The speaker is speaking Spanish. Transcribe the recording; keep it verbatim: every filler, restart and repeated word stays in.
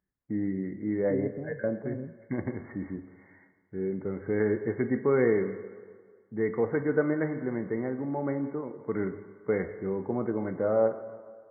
y, y de ahí en Fíjate, adelante, ujú, sí, sí. Eh, Entonces, ese tipo de, de cosas yo también las implementé en algún momento, porque pues yo como te comentaba,